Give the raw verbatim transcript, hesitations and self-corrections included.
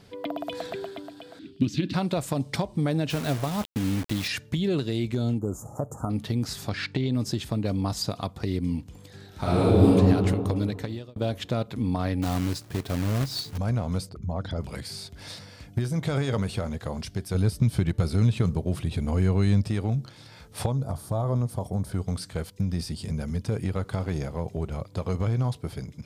Was Headhunter von Top-Managern erwarten, die Spielregeln des Headhuntings verstehen und sich von der Masse abheben. Hallo und herzlich willkommen in der Karrierewerkstatt. Mein Name ist Peter Mörs. Mein Name ist Marc Halbrichs. Wir sind Karrieremechaniker und Spezialisten für die persönliche und berufliche Neuorientierung von erfahrenen Fach- und Führungskräften, die sich in der Mitte ihrer Karriere oder darüber hinaus befinden.